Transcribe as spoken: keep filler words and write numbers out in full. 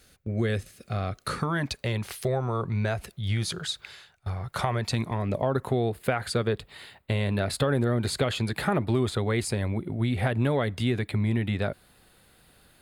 with uh, current and former meth users, uh, commenting on the article, facts of it, and uh, starting their own discussions. It kind of blew us away, Sam. We, we had no idea the community that